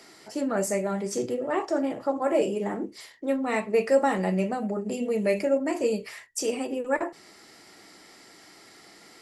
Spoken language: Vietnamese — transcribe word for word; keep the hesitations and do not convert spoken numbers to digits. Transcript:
Khi mà ở Sài Gòn thì chị đi Grab thôi nên cũng không có để ý lắm. Nhưng mà về cơ bản là nếu mà muốn đi mười mấy ki-lô-mét thì chị hay đi Grab.